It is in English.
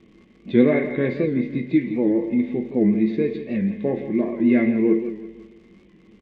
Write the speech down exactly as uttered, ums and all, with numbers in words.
Gerard Crescent Institute for Infocom Research and Fourth Lok Yang Road.